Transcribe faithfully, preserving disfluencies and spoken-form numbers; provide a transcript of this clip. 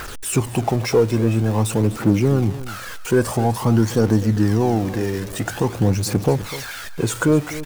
Surtout comme tu as dit les générations les plus jeunes, tu es trop en train de faire des vidéos ou des TikTok, moi je sais pas. Est-ce que